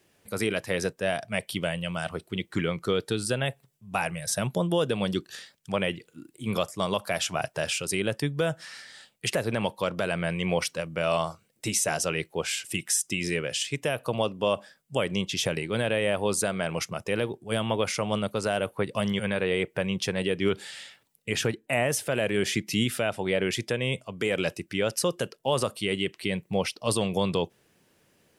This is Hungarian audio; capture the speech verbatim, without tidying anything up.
az élethelyzete megkívánja már, hogy mondjuk külön költözzenek, bármilyen szempontból, de mondjuk van egy ingatlan lakásváltás az életükbe, és lehet, hogy nem akar belemenni most ebbe a tíz százalékos fix tíz éves hitelkamatba, vagy nincs is elég önereje hozzá, mert most már tényleg olyan magasan vannak az árak, hogy annyi önereje éppen nincsen egyedül, és hogy ez felerősíti, fel fogja erősíteni a bérleti piacot, tehát az, aki egyébként most azon gondol,